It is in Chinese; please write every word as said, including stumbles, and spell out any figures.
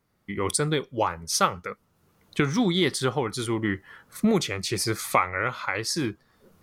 有针对晚上的就入夜之后的自助率，目前其实反而还是